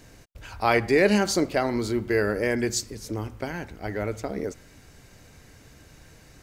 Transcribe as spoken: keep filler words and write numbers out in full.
I did have some Kalamazoo beer, and it's it's not bad, I gotta tell you.